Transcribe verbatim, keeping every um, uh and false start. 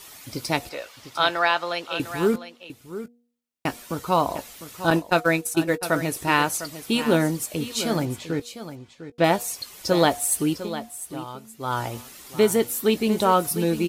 Detective. Detective. Unraveling a unraveling a brute. Recall. Recall. Uncovering secrets Uncovering from his past, from his he past. learns a he chilling learns truth. A chilling truth. Best to Best let sleeping to let dogs lie. lie. Visit sleeping dogs movie